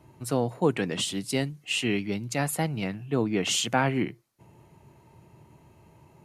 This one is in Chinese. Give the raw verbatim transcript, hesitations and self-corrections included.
奏获准的时间是元嘉三年六月十八日。